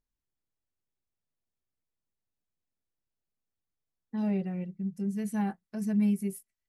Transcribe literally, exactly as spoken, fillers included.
A ver, a ver, entonces, ah, o sea, me dices.